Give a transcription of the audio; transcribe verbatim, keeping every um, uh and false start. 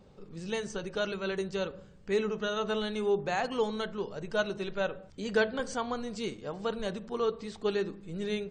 Vigilance అధికారులు వెల్లడించారు. పేలుడు పదార్థాలన్నీ ఓ బ్యాగ్ లో ఉన్నట్లు అధికారులు తెలిపారు. ఈ ఘటనకు సంబంధించి ఎవరిని అదుపులో తీసుకోలేదు. ఇంజనీరింగ్